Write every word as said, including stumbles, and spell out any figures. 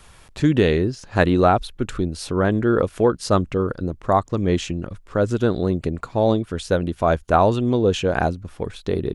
Two days had elapsed between the surrender of Fort Sumter and the proclamation of President Lincoln calling for seventy-five thousand militia as before stated.